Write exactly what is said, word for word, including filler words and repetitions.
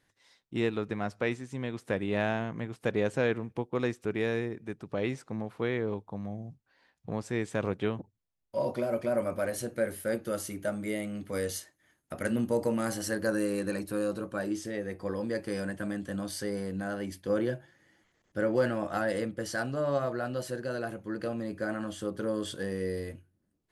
Y de los demás países sí me gustaría, me gustaría saber un poco la historia de, de tu país, cómo fue o cómo, cómo se desarrolló. Oh, claro, claro, me parece perfecto. Así también, pues, aprendo un poco más acerca de, de la historia de otros países, de Colombia, que honestamente no sé nada de historia. Pero bueno, a- empezando hablando acerca de la República Dominicana, nosotros, eh,